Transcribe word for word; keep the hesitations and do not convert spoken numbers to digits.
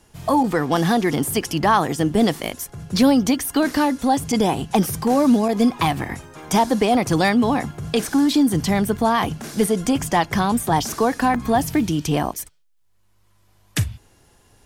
over one hundred sixty dollars in benefits. Join Dick's Scorecard Plus today and score more than ever. Tap the banner to learn more. Exclusions and terms apply. Visit dix dot com slash scorecard plus for details.